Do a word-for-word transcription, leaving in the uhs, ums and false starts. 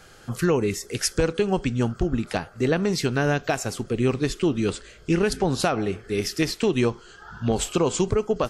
Flores, experto en opinión pública de la mencionada Casa Superior de Estudios y responsable de este estudio, mostró su preocupación